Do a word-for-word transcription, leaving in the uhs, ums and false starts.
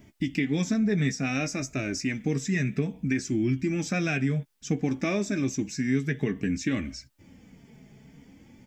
y que gozan de mesadas hasta de cien por ciento de su último salario soportados en los subsidios de Colpensiones.